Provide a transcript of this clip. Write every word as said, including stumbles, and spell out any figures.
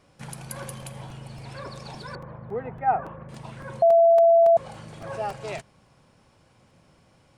Where'd it go? It's out there.